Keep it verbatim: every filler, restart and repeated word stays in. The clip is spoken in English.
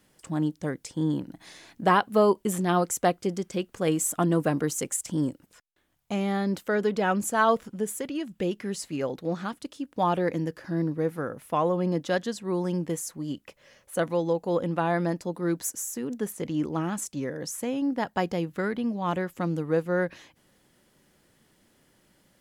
twenty thirteen. That vote is now expected to take place on November sixteenth. And further down south, the city of Bakersfield will have to keep water in the Kern River following a judge's ruling this week. Several local environmental groups sued the city last year, saying that by diverting water from the river,